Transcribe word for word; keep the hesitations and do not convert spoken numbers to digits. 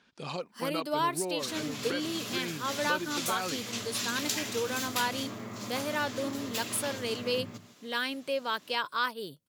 Haridwar station Delhi ऐं हावड़ा खां बाक़ी हिन्दुस्तान खे जोड़ण वारी देहरादून लक्सर रेलवे लाइन ते वाक़िआ आहे।